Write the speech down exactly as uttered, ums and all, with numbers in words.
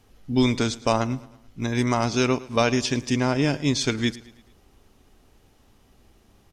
Bundesbahn ne rimasero varie centinaia in servizio.